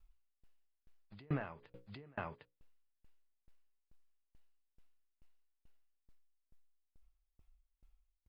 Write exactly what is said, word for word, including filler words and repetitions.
Dim out, dim out.